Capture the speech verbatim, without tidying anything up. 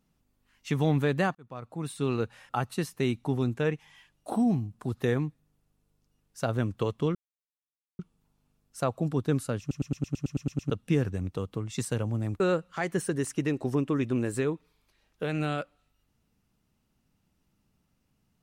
Și vom vedea pe parcursul acestei cuvântări cum putem să avem totul sau cum putem să ajungem să pierdem totul și să rămânem. Haideți să deschidem cuvântul lui Dumnezeu în